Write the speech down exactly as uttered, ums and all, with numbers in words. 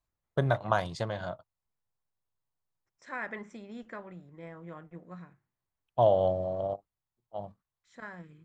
เป็นหนังใหม่ใช่ไหมฮะใช่เป็นซีรีส์เกาหลีแนวย้อนยุคอะค่ะอ๋ออ๋อใช่